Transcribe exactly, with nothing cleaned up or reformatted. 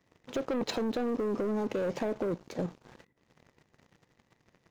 조금 전전긍긍하게 살고 있죠.